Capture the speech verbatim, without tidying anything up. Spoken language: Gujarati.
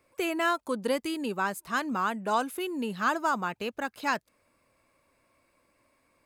તેના કુદરતી નિવાસસ્થાનમાં ડોલ્ફિન નિહાળવા માટે પ્રખ્યાત